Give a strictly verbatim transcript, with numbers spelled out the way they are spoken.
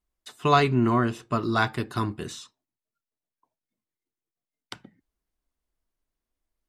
Fly north but lack a compass.